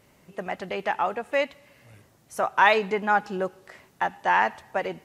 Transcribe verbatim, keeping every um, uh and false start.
the metadata out of it. Right. So I did not look at that, but it